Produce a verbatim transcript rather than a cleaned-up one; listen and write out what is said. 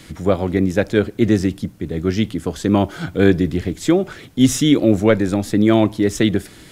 pouvoir organisateur et des équipes pédagogiques et forcément euh, des directions. Ici, on voit des enseignants qui essayent de